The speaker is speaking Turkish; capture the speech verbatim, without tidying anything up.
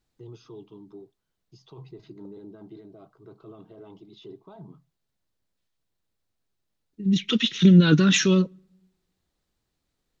demiş olduğum bu distopya filmlerinden birinde aklında kalan herhangi bir içerik var mı? Distopik filmlerden şu an